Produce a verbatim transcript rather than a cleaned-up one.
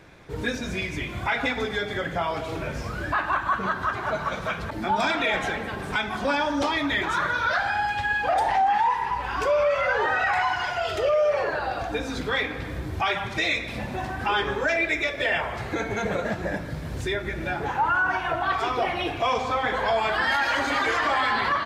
This is easy. I can't believe you have to go to college for this. I'm line dancing. I'm clown line dancing. This is great. I think I'm ready to get down. See, I'm getting down. Oh, yeah, watch it, Kenny. Oh, oh, sorry. Oh, I forgot. There's a dude behind me.